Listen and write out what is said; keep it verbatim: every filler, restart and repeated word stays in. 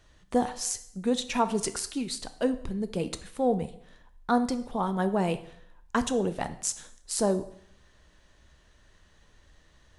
Thus, good traveller's excuse to open the gate before me, and inquire my way, at all events, so